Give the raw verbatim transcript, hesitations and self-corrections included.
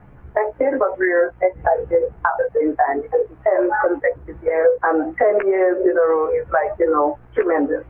expected, but we're excited at the same time because ten consecutive years and ten years in a row is like, you know, tremendous.